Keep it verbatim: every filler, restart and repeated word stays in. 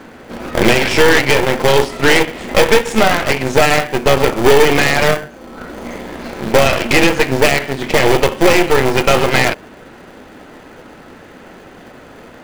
And make sure you're getting a close three. If it's not exact, it doesn't really matter. But get as exact as you can. With the flavorings, it doesn't matter.